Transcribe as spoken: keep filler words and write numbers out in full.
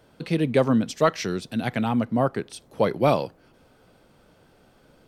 complicated government structures and economic markets quite well.